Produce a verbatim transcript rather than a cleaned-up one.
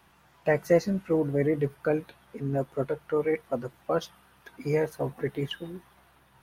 Taxation proved very difficult in the Protectorate for the first years of British rule.